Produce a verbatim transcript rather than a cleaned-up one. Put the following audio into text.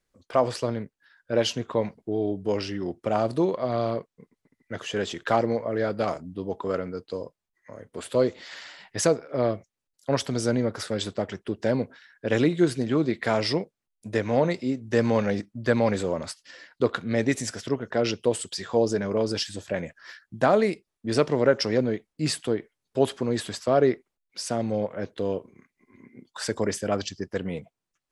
pravoslavnim rečnikom u Božiju pravdu, a neko će reći karmu, ali ja da, duboko verujem da to ovaj, postoji. E sad, uh, ono što me zanima kad smo već dotakli tu temu, religiozni ljudi kažu demoni i demoni, demonizovanost, dok medicinska struka kaže to su psihoze, neuroze, šizofrenija. Da li je zapravo reč o jednoj istoj, potpuno istoj stvari, samo eto, se koriste različiti termini?